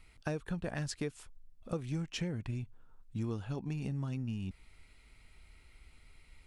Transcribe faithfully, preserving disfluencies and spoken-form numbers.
I have come to ask if, of your charity, you will help me in my need.